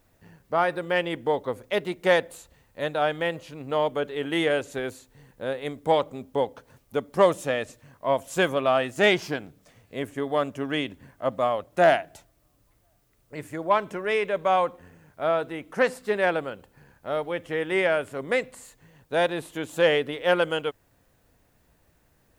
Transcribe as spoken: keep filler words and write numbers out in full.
by the many books of etiquette, and I mentioned Norbert Elias's uh, important book, The Process of Civilization, if you want to read about that. If you want to read about uh, the Christian element, uh, which Elias omits, that is to say, the element of